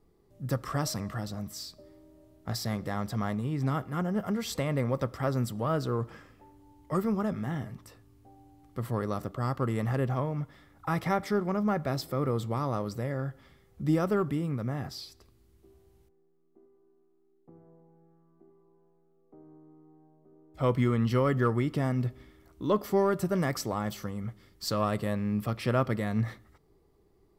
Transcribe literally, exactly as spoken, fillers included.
depressing presence. I sank down to my knees, not, not understanding what the presence was or, or even what it meant. Before we left the property and headed home, I captured one of my best photos while I was there, the other being the mist. Hope you enjoyed your weekend. Look forward to the next live stream so I can fuck shit up again.